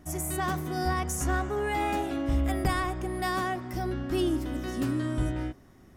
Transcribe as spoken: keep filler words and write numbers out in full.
It's soft like summer rain, and I cannot compete with you.